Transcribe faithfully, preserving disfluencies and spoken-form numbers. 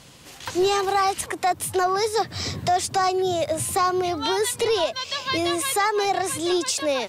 Мне нравится кататься на лыжах, то, что они самые быстрые и самые различные.